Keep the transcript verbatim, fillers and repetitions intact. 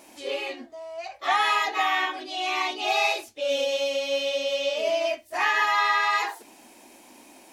Она мне не спится.